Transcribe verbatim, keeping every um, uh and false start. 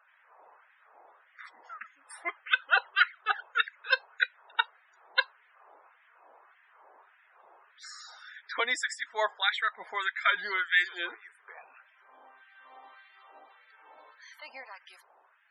twenty sixty-four flashback before the Kaiju invasion. I figured I'd give